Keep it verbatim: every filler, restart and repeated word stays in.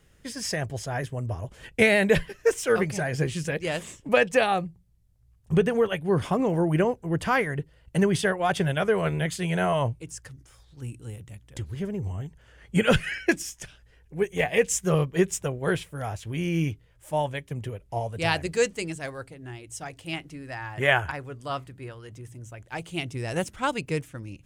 Just a sample size, one bottle. And serving okay. size, I should say. Yes. But um, but then we're like, we're hungover. We don't, we're tired. And then we start watching another one. Next thing you know. It's completely addictive. Do we have any wine? You know, it's, yeah, it's the, it's the worst for us. We fall victim to it all the yeah, time. Yeah, the good thing is I work at night, so I can't do that. Yeah. I would love to be able to do things like that. I can't do that. That's probably good for me.